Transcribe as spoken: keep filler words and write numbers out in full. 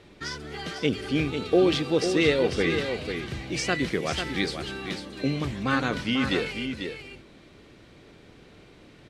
Enfim, hoje você é o rei. E sabe o que eu acho disso? Uma maravilha.